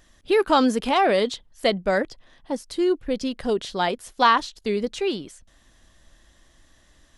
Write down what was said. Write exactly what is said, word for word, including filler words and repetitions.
"Here comes a carriage," said Bert, as two pretty coach lights flashed through the trees.